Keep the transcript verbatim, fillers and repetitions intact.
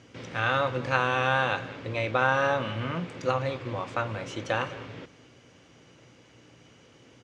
อ้าวคุณทาเป็นไงบ้างหืมเล่าให้คุณหมอฟังหน่อยสิจ๊ะ